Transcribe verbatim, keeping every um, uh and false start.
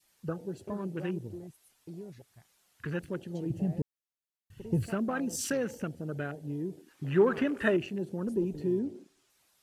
Don't respond with evil, because that's what you're going to be tempted. If somebody says something about you, your temptation is going to be to